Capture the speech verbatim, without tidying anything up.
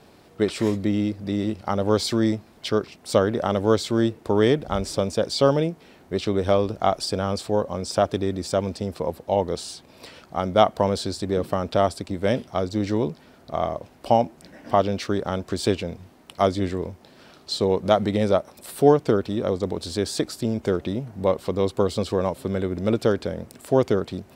which will be the anniversary church, sorry, the anniversary parade and sunset ceremony, which will be held at Saint Anne's Fort on Saturday, the seventeenth of August. And that promises to be a fantastic event, as usual, uh, pomp, pageantry, and precision, as usual. So that begins at four thirty. I was about to say sixteen thirty, but for those persons who are not familiar with the military time, four thirty.